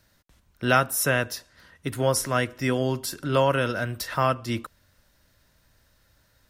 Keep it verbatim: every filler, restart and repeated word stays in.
Lad said it was like the old Laurel and Hardy